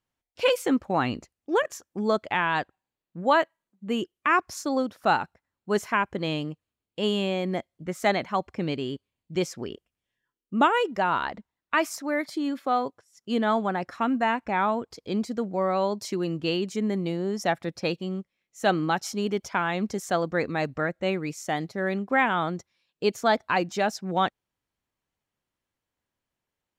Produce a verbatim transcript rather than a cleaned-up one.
Case in point, let's look at what the absolute fuck was happening in the Senate Help Committee this week. My God, I swear to you folks, you know, when I come back out into the world to engage in the news after taking some much needed time to celebrate my birthday, recenter and ground, it's like I just want